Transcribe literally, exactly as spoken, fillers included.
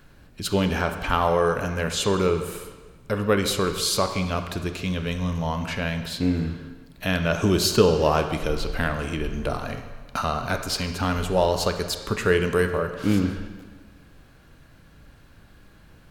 is going to have power, and they're sort of, everybody's sort of sucking up to the King of England, Longshanks, mm. and uh, who is still alive because apparently he didn't die uh, at the same time as Wallace, like it's portrayed in Braveheart. Mm.